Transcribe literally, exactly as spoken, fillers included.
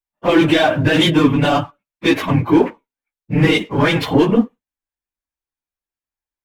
Olga Davidovna Petrenko, née Weintraub,